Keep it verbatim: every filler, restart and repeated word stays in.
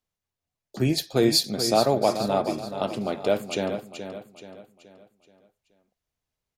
Please place Masato Watanabe onto my Def Jam.